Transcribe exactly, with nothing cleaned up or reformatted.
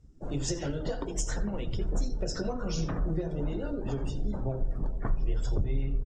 Et vous êtes un auteur extrêmement éclectique, parce que moi, quand j'ai ouvert Vénénum, je me suis dit, bon, je vais retrouver